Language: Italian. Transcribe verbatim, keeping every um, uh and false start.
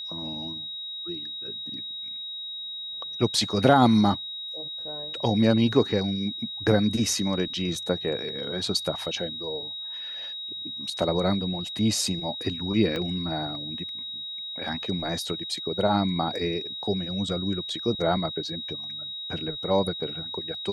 oh, il, il, lo psicodramma. Okay. Ho un mio amico che è un grandissimo regista che adesso sta facendo, sta lavorando moltissimo, e lui è un, un è anche un maestro di psicodramma, e come usa lui lo psicodramma, per esempio, per le prove, per, con gli attori,